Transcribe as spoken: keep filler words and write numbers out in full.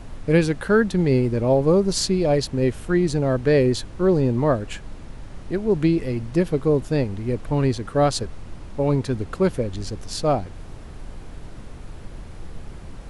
It has occurred to me that although the sea ice may freeze in our bays early in March, it will be a difficult thing to get ponies across it, owing to the cliff edges at the side.